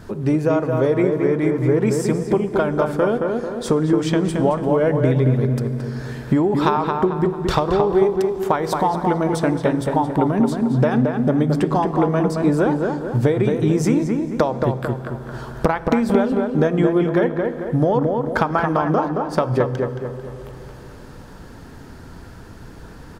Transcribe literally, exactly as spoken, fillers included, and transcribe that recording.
These are very, very, very simple kind of uh, solutions what we are dealing with. You have to be thorough with fives complements and tens complements. Then the mixed complements is a very easy topic. Practice well, then you will get more command on the subject.